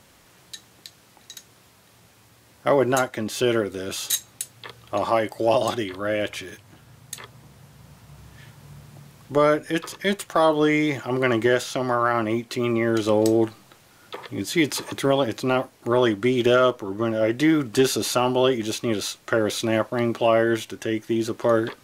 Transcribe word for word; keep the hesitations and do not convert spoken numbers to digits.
I would not consider this a high quality ratchet. But it's it's probably, I'm gonna guess, somewhere around eighteen years old. You can see it's it's really it's not really beat up, or when I do disassemble it, you just need a pair of snap ring pliers to take these apart.